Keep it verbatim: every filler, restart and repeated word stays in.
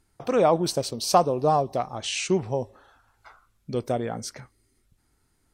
prvého augusta som sadol do auta a šup ho do Talianska.